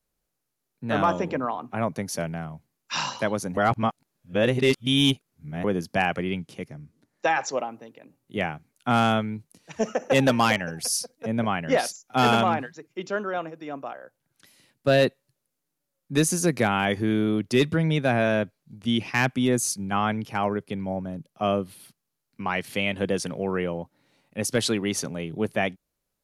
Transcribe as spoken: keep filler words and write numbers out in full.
No. Or am I thinking wrong? I don't think so, no. That wasn't Ralph Ma- but he with his bat, but he didn't kick him. That's what I'm thinking. Yeah. Um, in the minors. In the minors. Yes, in um, the minors. He turned around and hit the umpire. But this is a guy who did bring me the the happiest non-Cal Ripken moment of my fanhood as an Oriole, and especially recently with that